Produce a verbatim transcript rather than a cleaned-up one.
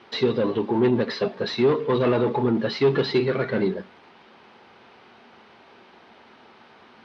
del document d'acceptació o de la documentació que sigui requerida.